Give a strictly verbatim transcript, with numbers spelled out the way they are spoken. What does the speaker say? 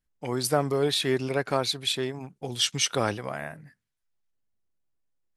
O yüzden böyle şehirlere karşı bir şeyim oluşmuş galiba yani.